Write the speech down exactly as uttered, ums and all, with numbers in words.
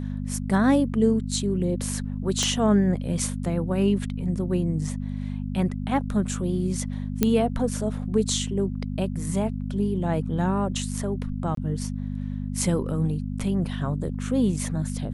sky blue tulips which shone as they waved in the winds, and apple trees, the apples of which looked exactly like large soap bubbles. So only think how the trees must have